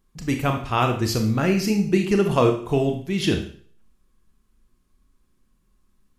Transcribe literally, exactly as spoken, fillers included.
to become part of this amazing beacon of hope called Vision.